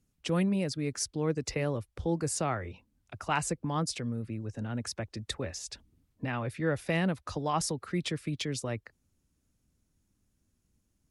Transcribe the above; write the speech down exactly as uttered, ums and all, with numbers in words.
Join me as we explore the tale of Pulgasari, a classic monster movie with an unexpected twist. Now, if you're a fan of colossal creature features like